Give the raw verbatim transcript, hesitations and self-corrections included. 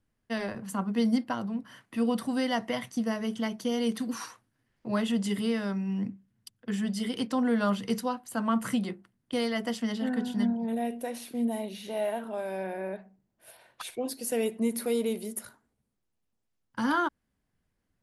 Heu, c'est un peu pénible, pardon, puis retrouver la paire qui va avec laquelle et tout. Ouf. Ouais, je dirais, hem, je dirais étendre le linge. Et toi, ça m'intrigue. Quelle est la tâche ménagère que tu n'aimes pas? Hum, la tâche ménagère, euh, je pense que ça va être nettoyer les vitres. Ah!